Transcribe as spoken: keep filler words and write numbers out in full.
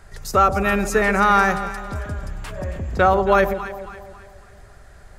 Stopping in and saying hi. Tell the wife.